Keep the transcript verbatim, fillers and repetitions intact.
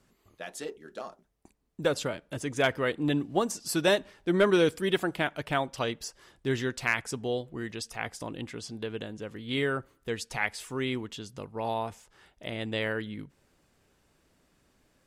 that's it. You're done. That's right. That's exactly right. And then once, so that, remember there are three different ca- account types. There's your taxable, where you're just taxed on interest and dividends every year. There's tax-free, which is the Roth. And there you